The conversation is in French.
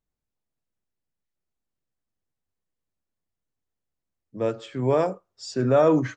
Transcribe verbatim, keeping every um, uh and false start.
Bah, tu vois, c'est là où je